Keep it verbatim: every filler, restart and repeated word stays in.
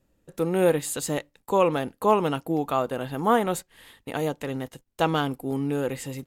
Nyörissä se kolmen, kolmena kuukautena se mainos, niin ajattelin, että tämän kuun Nyörissä sit